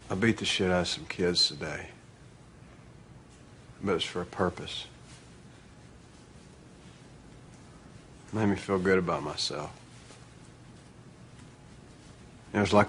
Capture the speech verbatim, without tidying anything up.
I beat the shit out of some kids today. But it was for a purpose. It made me feel good about myself. It was like